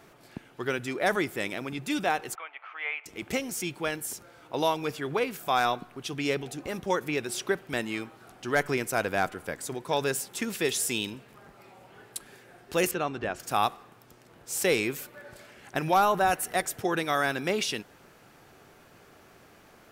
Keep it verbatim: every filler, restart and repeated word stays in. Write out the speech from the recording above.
We're going to do everything, and when you do that, it's going to create a ping sequence along with your wave file, which you'll be able to import via the script menu directly inside of After Effects. So we'll call this two fish scene, place it on the desktop, save, and while that's exporting our animation,